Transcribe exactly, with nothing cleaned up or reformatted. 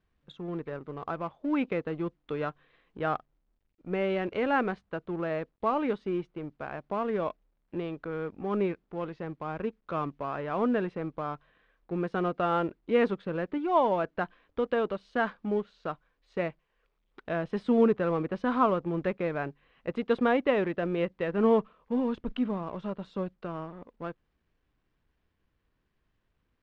suunniteltuna aivan huikeita juttuja ja meidän elämästä tulee paljon siistimpää ja paljon niin kuin monipuolisempaa, rikkaampaa ja onnellisempaa, kun me sanotaan Jeesukselle, että joo, että toteuta sä mussa se, se suunnitelma, mitä sä haluat mun tekevän. Että sit jos mä itse yritän miettiä, että no, oh, olisipa kivaa osata soittaa vaikka